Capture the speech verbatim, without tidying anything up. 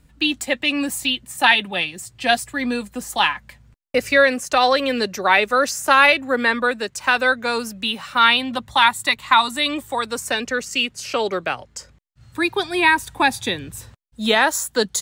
be tipping the seat sideways. Just remove the slack. If you're installing in the driver's side, remember the tether goes behind the plastic housing for the center seat's shoulder belt. Frequently asked questions. Yes, the